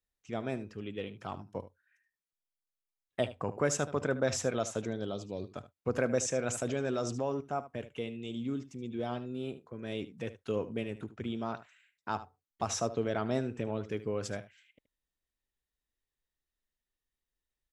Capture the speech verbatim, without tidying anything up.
attivamente un leader in campo. Ecco, questa potrebbe essere la stagione della svolta. Potrebbe essere la stagione della svolta perché negli ultimi due anni, come hai detto bene tu prima, ha passato veramente molte cose.